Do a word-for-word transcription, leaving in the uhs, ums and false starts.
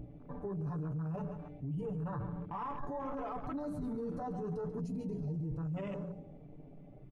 आपको ध्यान रखना है वो ये है ना, आपको अगर अपने से मिलता जुलता कुछ भी दिखाई देता है